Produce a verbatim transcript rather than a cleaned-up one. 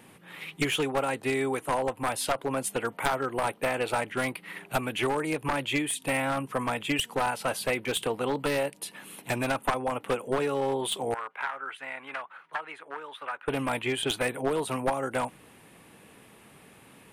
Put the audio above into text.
Usually what I do with all of my supplements that are powdered like that is I drink a majority of my juice down from my juice glass. I save just a little bit, and then if I want to put oils or powders in, you know, a lot of these oils that I put in my juices, they oils and water don't